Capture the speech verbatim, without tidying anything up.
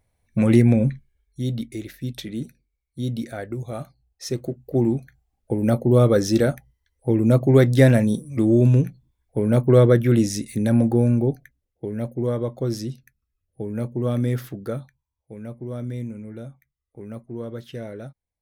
mulimu Eid el-Fitr, Eid Adhuha, Ssekukkulu, olunaku lw'abazira, olunaku lwa Janani luwumu, olunaku lw'abajulizi e Namugongo, olunaku lw'abakozi, olunaku lw'ameefuga, olunaku lw'ameenunula, olunaku lw'abakyala,